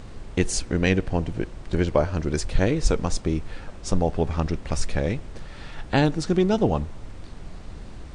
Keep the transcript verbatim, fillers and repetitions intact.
its remainder upon divi division by one hundred is k, so it must be some multiple of one hundred plus k. And there's going to be another one.